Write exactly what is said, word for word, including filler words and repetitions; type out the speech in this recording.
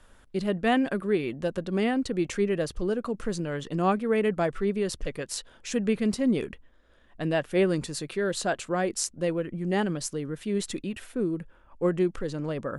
It had been agreed that the demand to be treated as political prisoners inaugurated by previous pickets should be continued, and that failing to secure such rights, they would unanimously refuse to eat food or do prison labor.